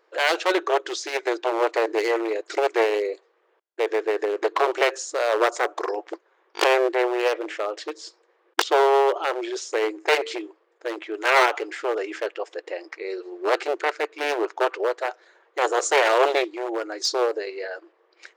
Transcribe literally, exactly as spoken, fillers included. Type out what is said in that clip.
I actually got to see if there's no water in the area through the the, the, the, the, the complex uh, WhatsApp group, and uh, we haven't felt it. So I'm just saying thank you, thank you. Now I can feel the effect of the tank. It's working perfectly. We've got water. As I say, I only knew when I saw the um,